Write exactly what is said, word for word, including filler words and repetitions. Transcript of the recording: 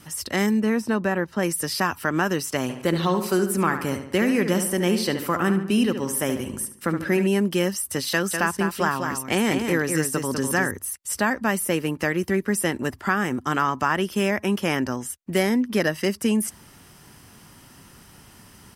And there's no better place to shop for Mother's Day than Whole Foods Market. They're your destination for unbeatable savings, from premium gifts to show-stopping flowers and irresistible desserts. Start by saving thirty-three percent with Prime on all body care and candles. Then get a fifteen